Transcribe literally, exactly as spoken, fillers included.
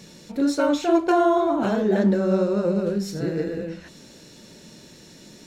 Tous en chantant à la noce.